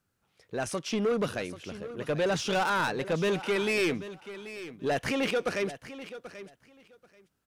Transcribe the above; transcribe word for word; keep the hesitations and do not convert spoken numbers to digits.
לעשות שינוי בחיים שלכם, לקבל השראה, לקבל כלים, להתחיל לחיות את החיים.